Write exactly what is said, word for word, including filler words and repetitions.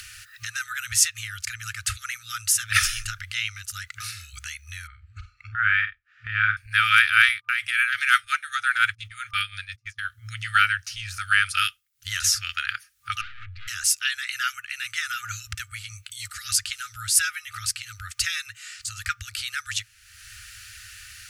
And then we're going to be sitting here. It's going to be like a twenty-one seventeen type of game. It's like, oh, they knew. Right. Yeah. No, I, I, I get it. I mean, I wonder whether or not if you do involve them in the teaser, would you rather tease the Rams up? Yes. twelve and a half. Okay. Yes. And, and I would, and again, I would hope that we can, you cross a key number of seven, you cross a key number of ten. So there's a couple of key numbers you